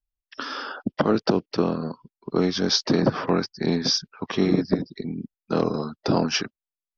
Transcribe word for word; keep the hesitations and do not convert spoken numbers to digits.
Part of the Weiser State Forest is located in the township.